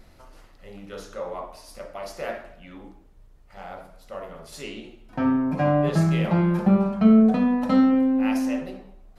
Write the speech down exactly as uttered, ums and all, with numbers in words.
and you just go up step by step. You have, starting on C, this scale, ascending,